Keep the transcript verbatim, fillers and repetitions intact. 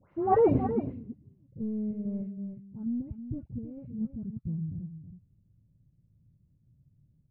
E ammetto che non so rispondere.